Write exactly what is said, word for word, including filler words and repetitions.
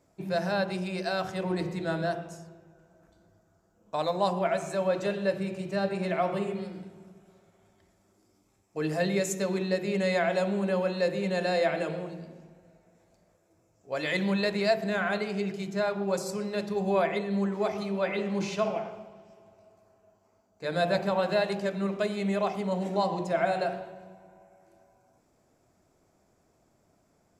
فهذه آخر الاهتمامات. قال الله عز وجل في كتابه العظيم: قل هل يستوي الذين يعلمون والذين لا يعلمون. والعلم الذي أثنى عليه الكتاب والسنة هو علم الوحي وعلم الشرع، كما ذكر ذلك ابن القيم رحمه الله تعالى.